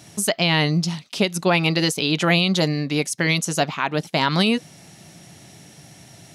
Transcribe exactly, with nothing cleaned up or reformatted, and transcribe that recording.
and kids going into this age range and the experiences I've had with families,